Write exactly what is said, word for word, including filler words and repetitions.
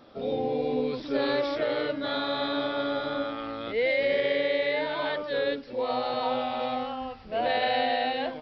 Trousse chemin et hâte-toi.